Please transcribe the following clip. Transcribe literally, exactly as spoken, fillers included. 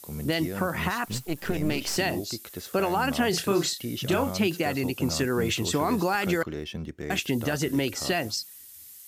then perhaps it could make sense. But a lot of times folks don't take that into consideration. So I'm glad your question, does it make sense?